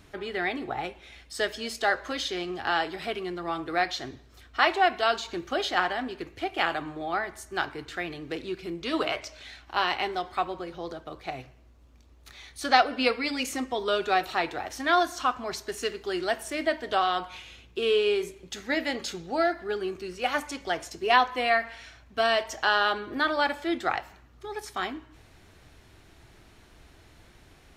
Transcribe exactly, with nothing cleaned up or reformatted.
to be there anyway. So if you start pushing, uh, you're heading in the wrong direction. High drive dogs, you can push at them, you can pick at them more. It's not good training, but you can do it, uh, and they'll probably hold up okay. So that would be a really simple low drive, high drive. So now let's talk more specifically. Let's say that the dog is driven to work, really enthusiastic, likes to be out there, but um, not a lot of food drive. Well, that's fine.